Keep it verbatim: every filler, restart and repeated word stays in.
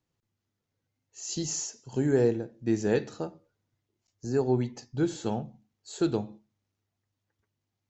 six ruelle des Hêtres, zéro huit, deux cents Sedan